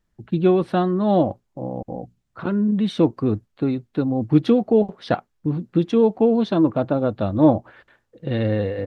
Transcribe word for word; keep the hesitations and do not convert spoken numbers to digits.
企業さんのお管理職といっても部長候補者、部部長候補者の方々の、えー